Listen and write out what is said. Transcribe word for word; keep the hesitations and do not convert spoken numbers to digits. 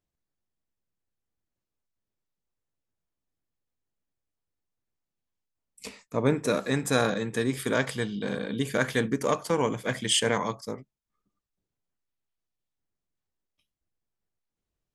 طب انت انت انت ليك في الاكل ال- ليك في اكل البيت اكتر ولا في اكل الشارع اكتر؟